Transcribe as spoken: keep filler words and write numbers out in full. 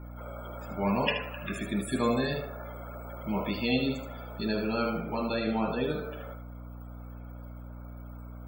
Why not? If you can fit on there, it might be handy. You never know, one day you might need it.